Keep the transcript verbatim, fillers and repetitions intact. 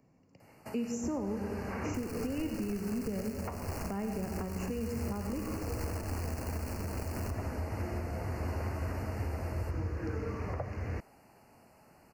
If so, should they be read by the untrained public?